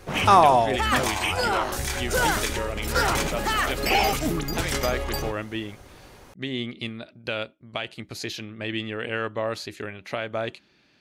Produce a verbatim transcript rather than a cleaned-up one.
You oh. don't really know if you, are, you think that you're running just having biked before and being being in the biking position, maybe in your aero bars if you're in a tri bike,